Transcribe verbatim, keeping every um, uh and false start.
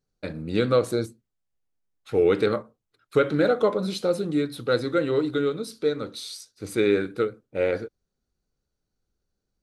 É mil e novecentos. Foi, teve... uma- Foi a primeira Copa nos Estados Unidos. O Brasil ganhou e ganhou nos pênaltis. Se você... É,